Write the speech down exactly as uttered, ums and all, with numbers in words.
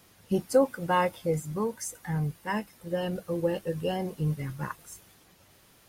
He took back his books and packed them away again in their bags.